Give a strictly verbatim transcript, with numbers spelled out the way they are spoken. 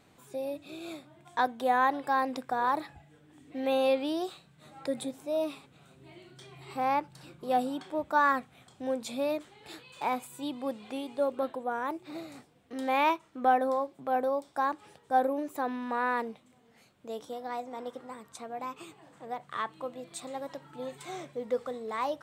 से अज्ञान का अंधकार, मेरी तुझसे है यही पुकार। मुझे ऐसी बुद्धि दो भगवान, मैं बड़ों बड़ों का करूं सम्मान। देखिए गाइस, मैंने कितना अच्छा पढ़ा है। अगर आपको भी अच्छा लगा तो प्लीज़ वीडियो को लाइक